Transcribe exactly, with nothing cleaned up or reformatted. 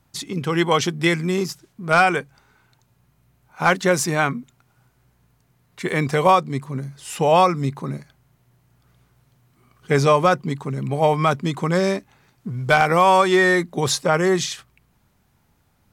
اینطوری باشه دل نیست. بله، هر کسی هم که انتقاد میکنه، سوال میکنه، قضاوت میکنه، مقاومت میکنه، برای گسترش